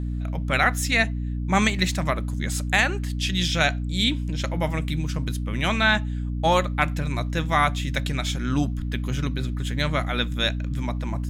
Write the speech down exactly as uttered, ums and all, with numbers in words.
operację. Mamy ileś tam warunków. Jest AND, czyli że i, że oba warunki muszą być spełnione, or, alternatywa, czyli takie nasze lub, tylko że lub jest wykluczeniowe, ale w, w matematyce